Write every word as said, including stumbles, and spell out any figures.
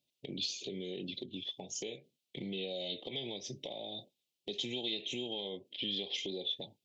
du système éducatif français. Mais euh, quand même, ouais, c'est pas. Il y a toujours, il y a toujours euh, plusieurs choses à faire.